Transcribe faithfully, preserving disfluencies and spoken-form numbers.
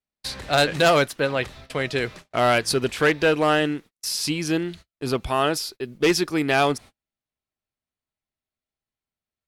Uh, no, it's been like twenty-two. All right, so the trade deadline season is upon us. It basically now